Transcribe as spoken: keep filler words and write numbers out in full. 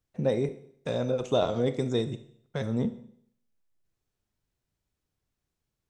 احنا ايه آه، نطلع اماكن زي دي، فاهمني؟